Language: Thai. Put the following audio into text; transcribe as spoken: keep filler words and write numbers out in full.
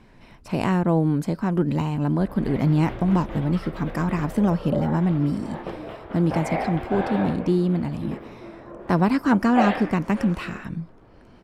ใช้อารมณ์ใช้ความรุนแรงละเมิดคนอื่นอันนี้ต้องบอกเลยว่านี่คือความก้าวร้าวซึ่งเราเห็นเลยว่ามันมีมันมีการใช้คำพูดที่ไม่ดีมันอะไรเงี้ยแต่ว่าถ้าความก้าวร้าวคือการตั้งคำถาม